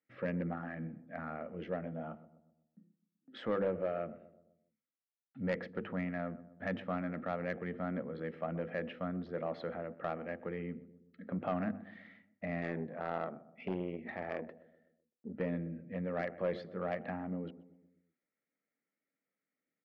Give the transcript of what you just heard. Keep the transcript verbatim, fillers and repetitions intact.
a friend of mine uh, was running a sort of a mix between a hedge fund and a private equity fund. It was a fund of hedge funds that also had a private equity component. And uh, he had been in the right place at the right time. It was